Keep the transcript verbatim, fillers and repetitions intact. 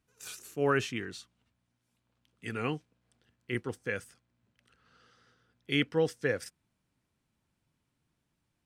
four-ish years. You know? April fifth. April fifth.